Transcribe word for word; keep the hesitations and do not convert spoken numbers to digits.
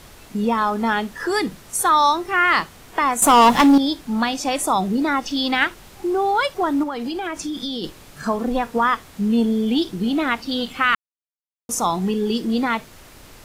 ยาวนานขึ้นสองค่ะแต่สองอันนี้ไม่ใช่สองวินาทีนะน้อยกว่าหน่วยวินาทีอีกเขาเรียกว่ามิลลิวินาทีค่ะสองมิลลิวินาที